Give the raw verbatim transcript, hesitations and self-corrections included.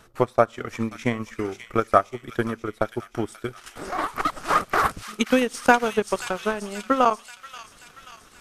w postaci osiemdziesięciu plecaków i to nie plecaków pustych. I tu jest całe wyposażenie, blok